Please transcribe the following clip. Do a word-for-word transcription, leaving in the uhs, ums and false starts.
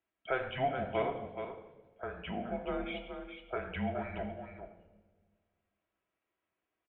پنجاه و هفت، پنجاه و هشت، پنجاه و نه.